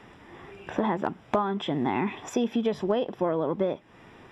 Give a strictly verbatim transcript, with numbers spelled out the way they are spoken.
So it has a bunch in there. See, if you just wait for a little bit,